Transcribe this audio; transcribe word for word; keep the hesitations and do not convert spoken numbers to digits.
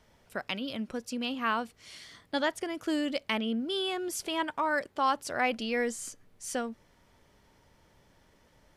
for any inputs you may have. Now that's going to include any memes, fan art, thoughts, or ideas. So